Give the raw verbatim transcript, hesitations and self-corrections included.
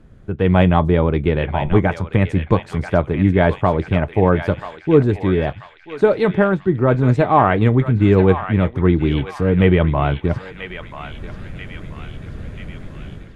that they might not be able to get at home. We got some fancy books and stuff that you guys probably can't afford, so we'll just do that. So, you know, parents begrudgingly say, all right, you know, we can deal with, you know, three weeks or maybe a month, you know.